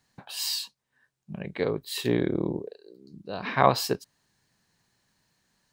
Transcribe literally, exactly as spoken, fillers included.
I'm going to go to the house. It's